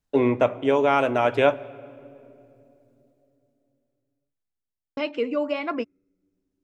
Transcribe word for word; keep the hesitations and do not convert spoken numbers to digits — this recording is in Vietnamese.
Từng tập yoga lần nào chưa? Thấy kiểu yoga nó bị